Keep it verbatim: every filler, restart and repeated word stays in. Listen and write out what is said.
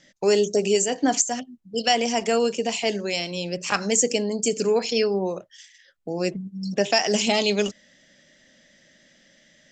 والتجهيزات نفسها بيبقى ليها جو كده حلو، يعني بتحمسك ان انت تروحي و... ومتفائلة يعني.